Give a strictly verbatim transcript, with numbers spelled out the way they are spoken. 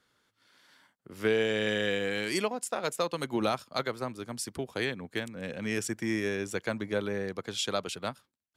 והיא לא רצתה, רצתה אותו מגולח, אגב זה גם סיפור חיינו, כן? אני עשיתי זקן בגלל בקשה של אבא שלך.